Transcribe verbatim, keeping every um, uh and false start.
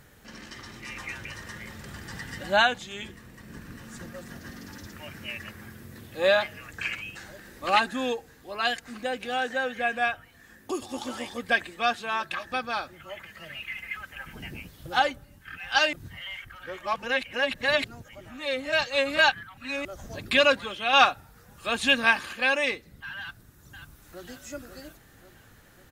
هاجي ايه والله تو والله يكون داق هذا وزعما قل قل قل قل داق باشا كحبابا اي اي ريك ريك ريك ليه ايه ليه سكرت وش ها خشيتها خيري